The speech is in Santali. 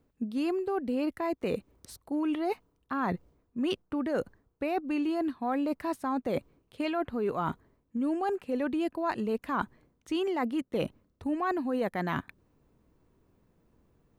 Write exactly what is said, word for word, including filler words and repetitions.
ᱜᱮᱢ ᱫᱚ ᱰᱷᱮᱨᱠᱟᱭᱛᱮ ᱥᱠᱩᱞ ᱨᱮ ᱟᱨ ᱢᱤᱫ ᱴᱩᱰᱟᱹᱜ ᱯᱮ ᱵᱤᱞᱤᱭᱚᱱ ᱦᱚᱲᱞᱮᱠᱷᱟ ᱥᱟᱣᱛᱮ ᱠᱷᱮᱞᱚᱸᱰ ᱦᱳᱭᱳᱜᱼᱟ ᱾ ᱧᱩᱢᱟᱱ ᱠᱷᱮᱞᱳᱰᱤᱭᱟᱹ ᱠᱚᱣᱟᱜ ᱞᱮᱠᱷᱟ ᱪᱤᱱ ᱞᱟᱹᱜᱤᱫ ᱛᱮ ᱛᱷᱩᱢᱟᱱ ᱦᱳᱭ ᱟᱠᱟᱱᱟ ᱾